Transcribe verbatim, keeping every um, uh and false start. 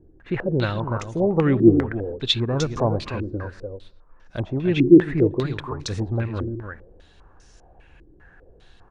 She had now got all the reward that she had ever promised herself, and she really did feel grateful to his memory.